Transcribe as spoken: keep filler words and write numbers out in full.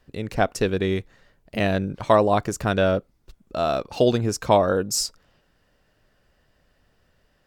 in captivity, and Harlock is kind of uh, holding his cards.